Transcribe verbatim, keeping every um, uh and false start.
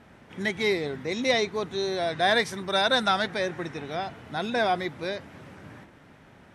இன்றைக்கி Delhi high court direction பிரகாரம் இந்த அமைப்பை ஏற்படுத்தியிருக்கோம். நல்ல அமைப்பு.